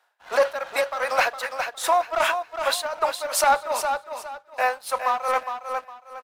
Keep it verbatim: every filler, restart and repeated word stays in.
Letter B pa rin lahat yan. Sobra, masyadong persado. And so para lang,